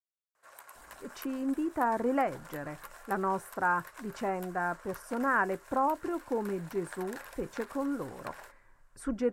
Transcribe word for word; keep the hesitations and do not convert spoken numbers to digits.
ci invita a rileggere la nostra vicenda personale proprio come Gesù fece con loro, suggerendo